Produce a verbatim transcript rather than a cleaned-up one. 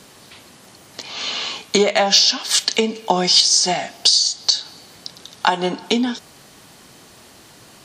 Er erschafft in euch selbst einen inneren